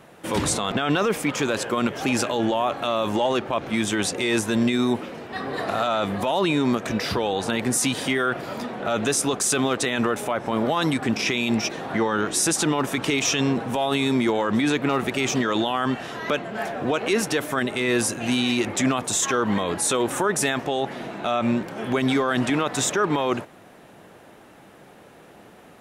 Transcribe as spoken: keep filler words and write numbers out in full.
focused on. Now, another feature that's going to please a lot of Lollipop users is the new uh, volume controls. Now you can see here, uh, this looks similar to Android five point one. You can change your system notification volume, your music notification, your alarm, but what is different is the do not disturb mode. So for example, um, when you are in do not disturb mode,